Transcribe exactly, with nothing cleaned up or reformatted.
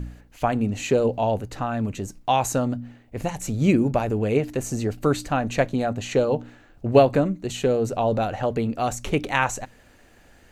finding the show all the time, which is awesome. If that's you, by the way, if this is your first time checking out the show, welcome. The show is all about helping us kick ass.